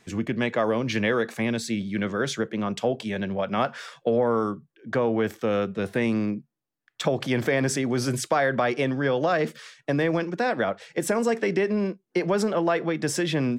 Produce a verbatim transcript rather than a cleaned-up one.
We could make our own generic fantasy universe ripping on Tolkien and whatnot, or go with the the thing Tolkien fantasy was inspired by in real life, and they went with that route. It sounds like they didn't, it wasn't a lightweight decision